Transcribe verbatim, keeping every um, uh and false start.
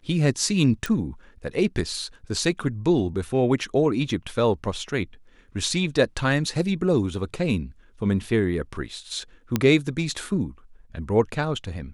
He had seen, too, that Apis, the sacred bull before which all Egypt fell prostrate, received at times heavy blows of a cane from inferior priests, who gave the beast food and brought cows to him.